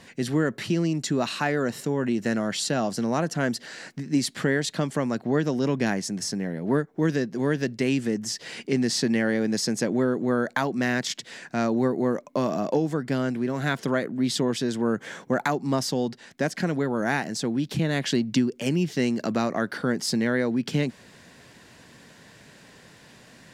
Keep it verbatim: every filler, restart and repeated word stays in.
is we're appealing to a higher authority than ourselves. And a lot of times th- these prayers come from like, we're the little guys in the scenario. We're we're the we're the Davids in this scenario, in the sense that we're we're outmatched, uh, we're we're uh, overgunned. We don't have the right resources. We're we're outmuscled. That's kind of where we're at, and so we can't actually do anything about our current scenario. We can't